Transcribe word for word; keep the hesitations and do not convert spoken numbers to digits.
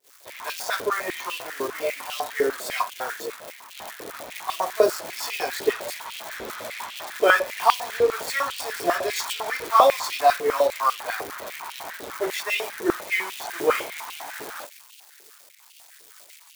and separated children were being held here in South Jersey. I'm requesting to see those kids. But Health and Human Services had this two-week policy that we all heard about, which they refused to waive.